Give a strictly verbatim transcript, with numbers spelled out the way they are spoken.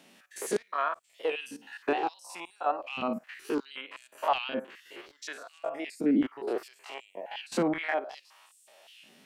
Sigma is the L C M of three and five, which is obviously equal to fifteen. So we have